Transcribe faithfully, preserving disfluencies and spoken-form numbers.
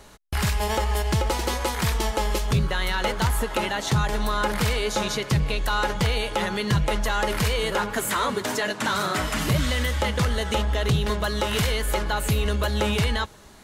पिंडां वाले दस केड़ा छाट मार दे, शीशे चक्के कार दे एवें नक चाड़ के रख सांभ चढ़ता। लेलन ते डुल दी करीम बल्लिए, सिद्धा सीन बल्लिए ना